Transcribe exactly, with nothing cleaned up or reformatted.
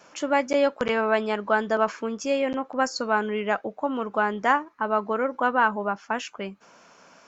bacu bajyayo kureba Abanyarwanda bafungiyeyo no kubasobanurira uko mu Rwanda abagororwa baho bafashwe